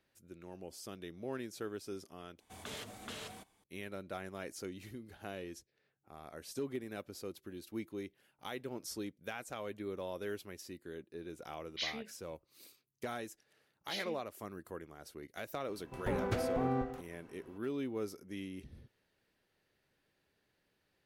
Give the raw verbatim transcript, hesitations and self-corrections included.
the normal Sunday morning services on and on Dying Light. So you guys uh, are still getting episodes produced weekly. I don't sleep. That's how I do it all. There's my secret. It is out of the box. So guys, I had a lot of fun recording last week. I thought it was a great episode, and it really was the